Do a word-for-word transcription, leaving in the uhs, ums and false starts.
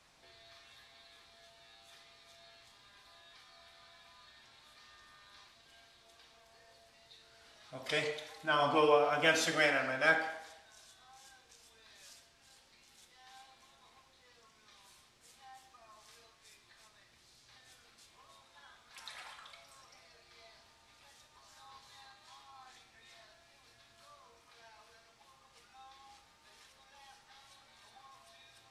Okay, now I'll go uh, against the grain on my neck.